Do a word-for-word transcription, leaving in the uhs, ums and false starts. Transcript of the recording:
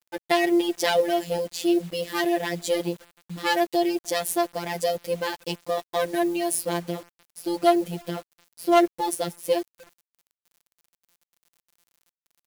କଟାର୍ନି ଚାଉଳ ହେଉଛି ବିହାର ରାଜ୍ୟରେ ଭାରତରେ ଚାଷ କରାଯାଉଥିବା ଏକ ଅନନ୍ୟ ସ୍ୱାଦ ସୁଗନ୍ଧିତ ସ୍ୱଳ୍ପ ଶସ୍ୟ